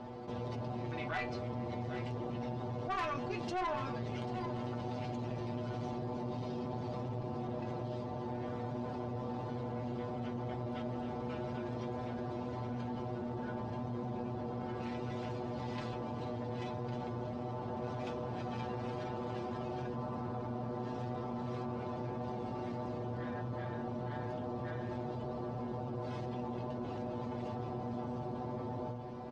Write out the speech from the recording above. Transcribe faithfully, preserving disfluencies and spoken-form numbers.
Right. Wow, good job.